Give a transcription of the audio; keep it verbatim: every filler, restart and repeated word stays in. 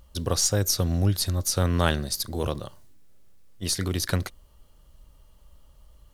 бросается мультинациональность города. Если говорить конкретно,